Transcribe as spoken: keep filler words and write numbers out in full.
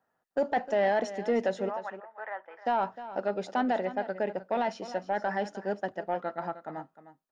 Õpetaja ja arsti töötasu loomulikult võrrelda ei saa, aga kui standardid väga kõrged pole, siis saab väga hästi ka õpetaja palgaga hakkama.